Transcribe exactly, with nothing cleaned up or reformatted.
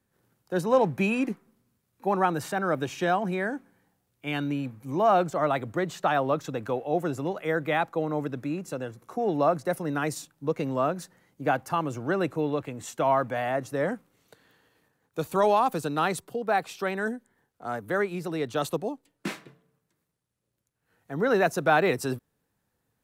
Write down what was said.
There's a little bead going around the center of the shell here, and the lugs are like a bridge-style lug, so they go over. There's a little air gap going over the bead, so there's cool lugs, definitely nice-looking lugs. You got Tama's really cool-looking star badge there. The throw-off is a nice pullback strainer, uh, very easily adjustable. And really, that's about it. It's a